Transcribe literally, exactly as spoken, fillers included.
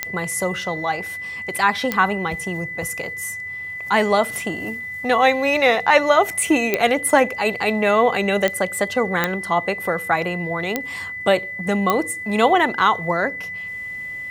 my social life. It's actually having my tea with biscuits. I love tea. No, I mean it. I love tea. And it's like, I, I know, I know that's like such a random topic for a Friday morning, but the most, you know, when I'm at work